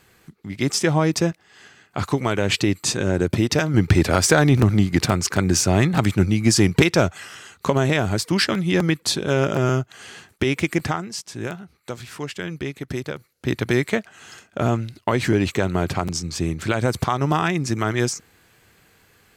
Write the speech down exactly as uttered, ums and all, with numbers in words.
wie geht's dir heute? Ach, guck mal, da steht äh, der Peter. Mit dem Peter hast du eigentlich noch nie getanzt, kann das sein? Habe ich noch nie gesehen. Peter, komm mal her. Hast du schon hier mit äh, Beke getanzt? Ja, darf ich vorstellen? Beke, Peter, Peter Beke. Ähm, euch würde ich gern mal tanzen sehen. Vielleicht als Paar Nummer eins in meinem ersten...